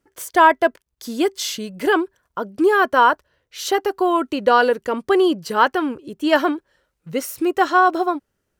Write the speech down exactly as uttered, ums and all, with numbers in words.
स्टार्ट्अप् कियत् शीघ्रम् अज्ञातात् शतकोटिडालर्कम्पेनी जातम् इति अहं विस्मितः अभवम्।